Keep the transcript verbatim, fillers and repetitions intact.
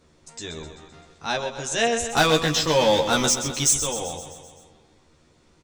Do. I will possess. I will control. I'm a spooky soul.